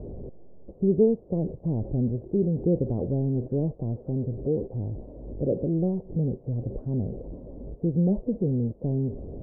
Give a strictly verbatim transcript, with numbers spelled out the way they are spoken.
She was all scrunched up and was feeling good about wearing a dress our friend had bought her, but at the last minute she had a panic. She was messaging me saying,